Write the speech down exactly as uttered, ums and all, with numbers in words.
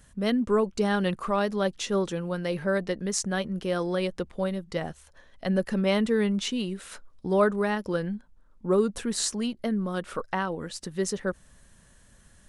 Men broke down and cried like children when they heard that Miss Nightingale lay at the point of death, and the Commander-in-Chief, Lord Raglan, rode through sleet and mud for hours to visit her.